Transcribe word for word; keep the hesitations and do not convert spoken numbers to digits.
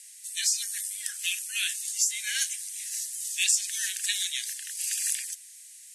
This is a report, not a front. You see that? This is where I'm telling you.